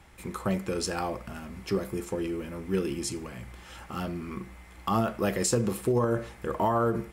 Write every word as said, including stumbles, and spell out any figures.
can crank those out um, directly for you in a really easy way. Um, uh, like I said before, there are